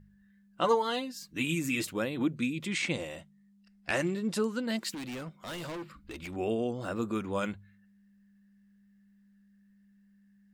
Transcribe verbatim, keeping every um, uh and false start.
Otherwise, the easiest way would be to share. And until the next video, I hope that you all have a good one.